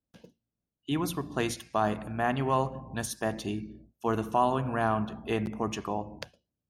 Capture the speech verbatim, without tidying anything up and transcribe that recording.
He was replaced by Emmanuel Naspetti for the following round in Portugal.